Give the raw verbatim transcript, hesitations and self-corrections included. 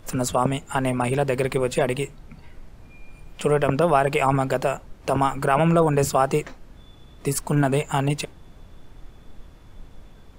స్వామి అనే మహిళ దగ్గరికి వచ్చి అడిగి చూడటంతో వారికి ఆమె గత తమ గ్రామంలో ఉండే స్వాతి తీసుకున్నదే అని